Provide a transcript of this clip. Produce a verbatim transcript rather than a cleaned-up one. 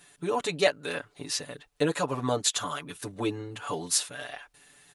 We ought to get there, he said, in a couple of months' time if the wind holds fair.